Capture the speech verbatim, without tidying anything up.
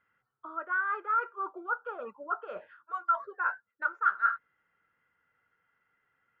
เออ ได้ ๆ เออ กูว่าเก๋ กูว่าเก๋ มึง แล้วคือแบบน้ำสังอะ